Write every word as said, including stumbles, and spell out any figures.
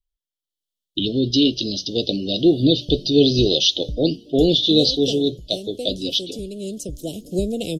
Его деятельность в этом году вновь подтвердила, что он полностью заслуживает такой поддержки.